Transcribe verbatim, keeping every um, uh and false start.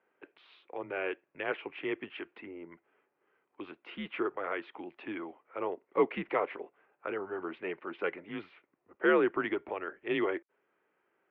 on that national championship team was a teacher at my high school too. I don't, oh, Keith Cottrell. I didn't remember his name for a second. He was apparently a pretty good punter. Anyway,